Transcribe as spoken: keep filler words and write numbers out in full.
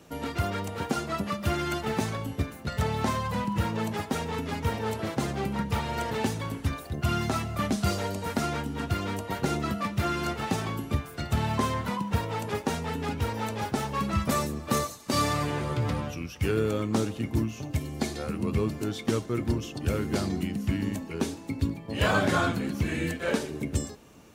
Και αναρχικούς, εργοδότες και απεργούς, για γαμηθείτε, για γαμηθείτε.